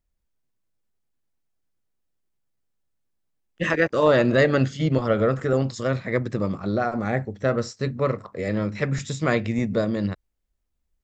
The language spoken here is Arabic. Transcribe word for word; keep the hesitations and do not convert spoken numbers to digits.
في حاجات اه يعني دايما في مهرجانات كده وانت صغير حاجات بتبقى معلقة معاك وبتاع، بس تكبر يعني ما بتحبش تسمع الجديد بقى منها.